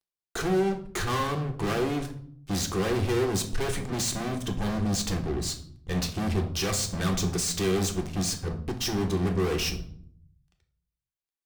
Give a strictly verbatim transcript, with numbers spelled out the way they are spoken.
Cool, calm, grave, his grey hair was perfectly smoothed upon his temples, and he had just mounted the stairs with his habitual deliberation.